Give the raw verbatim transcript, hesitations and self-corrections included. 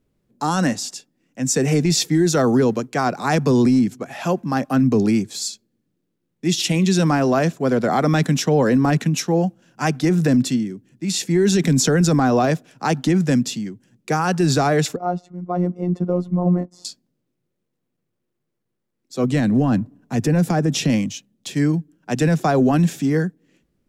honest, and said, hey, these fears are real, but God, I believe, but help my unbeliefs. These changes in my life, whether they're out of my control or in my control, I give them to you. These fears and concerns in my life, I give them to you. God desires for us to invite him into those moments. So again, one, identify the change. Two, identify one fear.